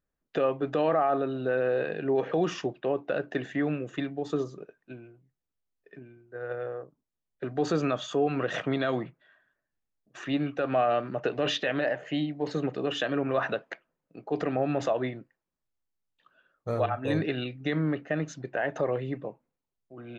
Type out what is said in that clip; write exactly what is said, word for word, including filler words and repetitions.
ت- بتدور على ال- الوحوش وبتقعد تقتل فيهم، وفي البوسز ال- ال- البوسز نفسهم رخمين قوي. وفي انت ما ما تقدرش تعمل في بوسز ما تقدرش تعملهم لوحدك من كتر ما هم صعبين. فاهمك وعاملين اه. الجيم ميكانيكس بتاعتها رهيبة،